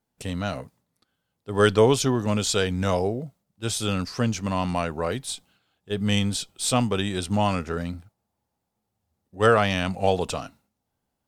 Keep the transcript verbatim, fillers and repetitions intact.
came out. There were those who were going to say, no, this is an infringement on my rights. It means somebody is monitoring where I am all the time.